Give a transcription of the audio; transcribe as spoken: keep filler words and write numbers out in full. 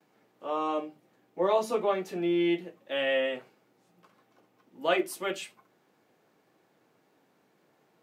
Um, we're also going to need a light switch